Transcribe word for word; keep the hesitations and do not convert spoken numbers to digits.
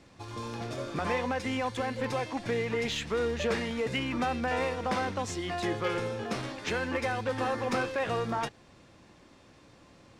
Ma mère m'a dit Antoine, fais-toi couper les cheveux. Je lui ai dit ma mère, dans vingt ans si tu veux, je ne les garde pas pour me faire remarquer.